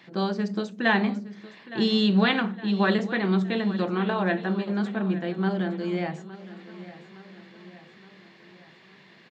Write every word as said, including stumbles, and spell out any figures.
todos estos planes. Y bueno, igual esperemos que el entorno laboral también nos permita ir madurando ideas.